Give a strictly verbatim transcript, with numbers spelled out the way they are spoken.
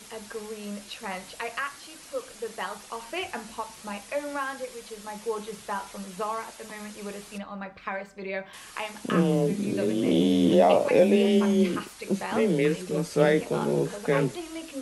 a green trench. I actually took the belt off it and popped my own around it, which is my gorgeous belt from Zara at the moment. You would have seen it on my Paris video. I am absolutely loving it. It's like a fantastic belt.